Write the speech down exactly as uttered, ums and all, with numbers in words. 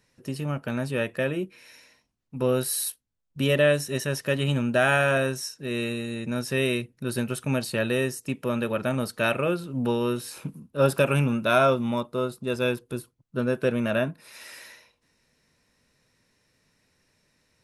Muchísimo acá en la ciudad de Cali. Vos vieras esas calles inundadas, eh, no sé, los centros comerciales tipo donde guardan los carros, vos, los carros inundados, motos, ya sabes pues dónde terminarán.